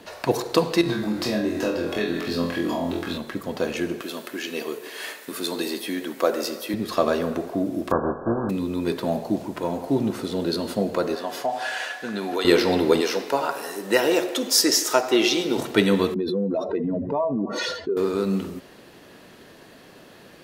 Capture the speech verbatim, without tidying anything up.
Pour tenter de goûter un état de paix de plus en plus grand, de plus en plus contagieux, de plus en plus généreux. Nous faisons des études ou pas des études, nous travaillons beaucoup ou pas beaucoup, nous nous mettons en couple ou pas en couple, nous faisons des enfants ou pas des enfants, nous voyageons ou nous voyageons pas. Derrière toutes ces stratégies, nous repeignons notre maison, nous ne la repeignons pas, nous... Euh, nous